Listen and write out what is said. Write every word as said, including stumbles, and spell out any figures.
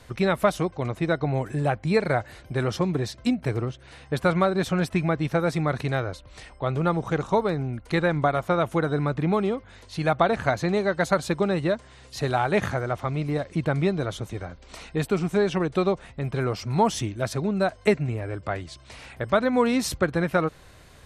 Burkina Faso, conocida como la tierra de los hombres íntegros, estas madres son estigmatizadas y marginadas. Cuando una mujer joven queda embarazada fuera del matrimonio, si la pareja se niega a casarse con ella, se la aleja de la familia y también de la sociedad. Esto sucede sobre todo entre los Mosi, la segunda etnia del país. El padre Maurice pertenece a los